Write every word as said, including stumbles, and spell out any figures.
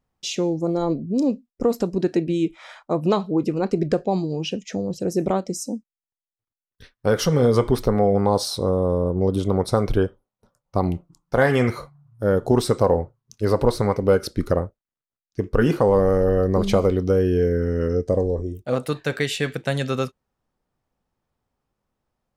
що вона, ну, просто буде тобі в нагоді, вона тобі допоможе в чомусь розібратися. А якщо ми запустимо у нас в молодіжному центрі там тренінг, курси Таро, і запросимо тебе як спікера, ти б приїхала навчати mm-hmm. людей тарології? А тут таке ще питання додаткове.